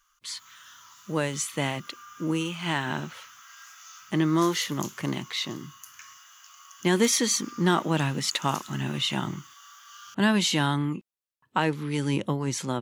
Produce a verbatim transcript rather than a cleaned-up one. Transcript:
was that we have an emotional connection. Now, this is not what I was taught when I was young. When I was young, I really always loved